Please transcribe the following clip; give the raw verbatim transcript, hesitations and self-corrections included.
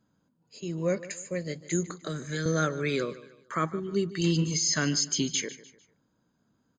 He worked for the Duke of Villarreal, probably being his son's teacher.